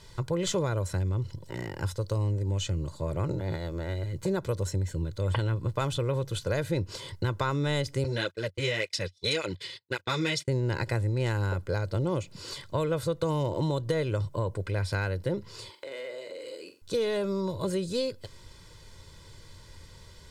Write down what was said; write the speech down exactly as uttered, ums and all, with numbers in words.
Πολύ σοβαρό θέμα ε, αυτό των δημόσιων χώρων. Ε, ε, τι να πρωτοθυμηθούμε τώρα, να πάμε στο Λόφο του Στρέφη, να πάμε στην πλατεία Εξαρχείων, να πάμε στην Ακαδημία Πλάτωνος. Όλο αυτό το μοντέλο που πλασάρεται ε, και οδηγεί